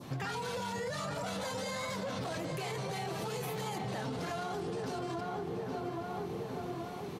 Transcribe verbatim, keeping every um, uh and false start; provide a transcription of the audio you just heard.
¿Por qué te fuiste tan pronto?